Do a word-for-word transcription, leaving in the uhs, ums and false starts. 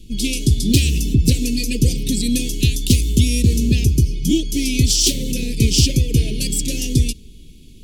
Get mad, diamond in the rough, cause you know I can't get enough. Whoopee is shoulder and shoulder like Scully.